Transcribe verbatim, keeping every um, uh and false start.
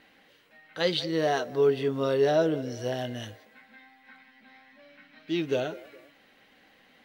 Kaç lira borcum var yavrum sana? Bir daha.